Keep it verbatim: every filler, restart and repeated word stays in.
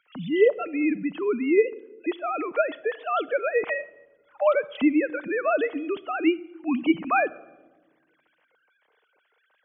یہ امیر بچولیے رسالوں کا استحصال کر رہے ہیں اور اچھی نیت رکھنے والے ہندوستانی ان کی حمایت